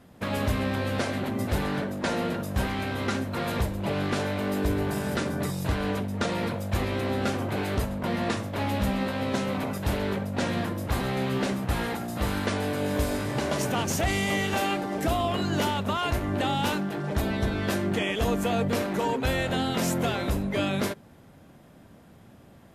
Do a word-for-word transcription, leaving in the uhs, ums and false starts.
Stasera con la banda che lo zabu come una stanga.